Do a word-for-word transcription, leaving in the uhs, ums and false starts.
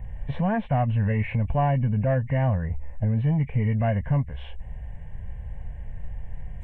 This last observation applied to the dark gallery, and was indicated by the compass.